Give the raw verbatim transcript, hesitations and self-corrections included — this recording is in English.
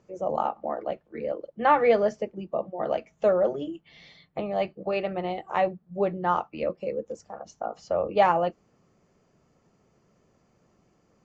things a lot more like real, not realistically, but more like thoroughly. And you're like, wait a minute, I would not be okay with this kind of stuff. So yeah, like